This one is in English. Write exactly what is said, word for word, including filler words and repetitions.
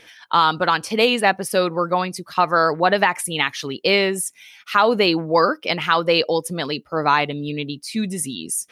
Um, but on today's episode, we're going to cover what a vaccine actually is, how they work, and how they ultimately provide immunity to disease.